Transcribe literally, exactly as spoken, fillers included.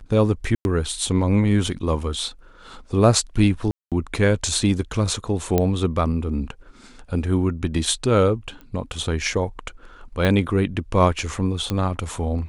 They are the purists among music lovers, the last people who would care to see the classical forms abandoned, and who would be disturbed, not to say shocked, by any great departure from the sonata form.